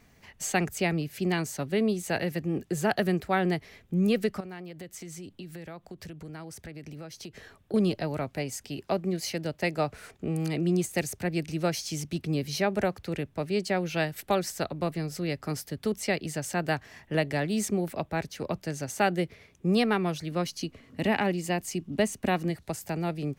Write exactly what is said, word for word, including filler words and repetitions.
sankcjami finansowymi za, ewe- za ewentualne niewykonanie decyzji i wyroku Trybunału Sprawiedliwości Unii Europejskiej. Odniósł się do tego minister sprawiedliwości Zbigniew Ziobro, który powiedział, że w Polsce obowiązuje konstytucja i zasada legalizmu. W oparciu o te zasady nie ma możliwości realizacji bezprawnych postanowień